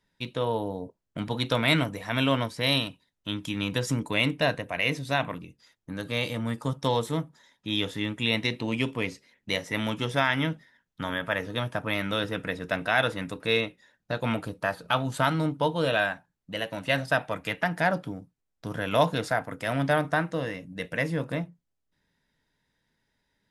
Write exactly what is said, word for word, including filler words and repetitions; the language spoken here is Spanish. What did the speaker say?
poquito, un poquito menos, déjamelo, no sé, en quinientos cincuenta, ¿te parece? O sea, porque siento que es muy costoso y yo soy un cliente tuyo, pues, de hace muchos años, no me parece que me estás poniendo ese precio tan caro, siento que, o sea, como que estás abusando un poco de la, de la confianza, o sea, ¿por qué es tan caro tu, tu reloj? O sea, ¿por qué aumentaron tanto de, de precio o qué?